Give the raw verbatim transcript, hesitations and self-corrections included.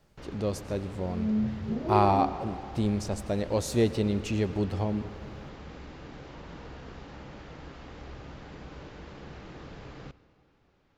dostať von a tým sa stane osvieteným, čiže Budhom.